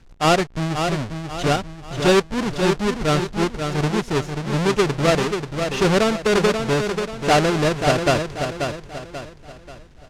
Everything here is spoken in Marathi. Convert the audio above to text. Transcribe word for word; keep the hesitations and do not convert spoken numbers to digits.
आर टी आर च्या Jaipur Jaipur transport services limited द्वारे शहरांतर्गत बस चालवल्या जातात.